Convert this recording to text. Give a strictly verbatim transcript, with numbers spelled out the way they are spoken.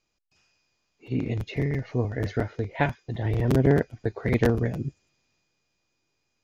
The interior floor is roughly half the diameter of the crater rim.